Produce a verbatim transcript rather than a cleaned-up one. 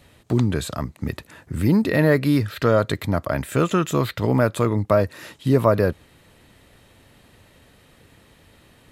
Bundesamt mit. Windenergie steuerte knapp ein Viertel zur Stromerzeugung bei. Hier war der